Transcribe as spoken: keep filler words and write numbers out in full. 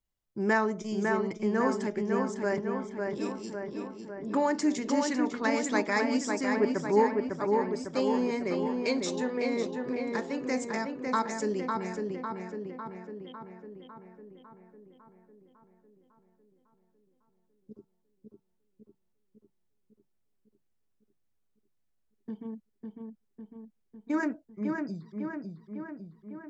melodies and, and those type of things, but, but going to traditional class like I used to with the book, with the book, with the stand and instrument, I think that's obsolete now. Mm-hmm, mm-hmm, mm-hmm. You and you and you and you and you and